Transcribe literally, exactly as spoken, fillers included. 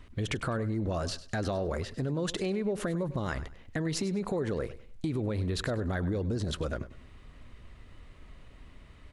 Mister Carnegie was, as always, in a most amiable frame of mind, and received me cordially, even when he discovered my real business with him.